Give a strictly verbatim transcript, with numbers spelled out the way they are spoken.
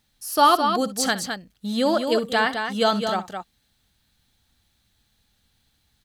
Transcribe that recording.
सब बुझ्छन्, यो एउटा यन्त्र।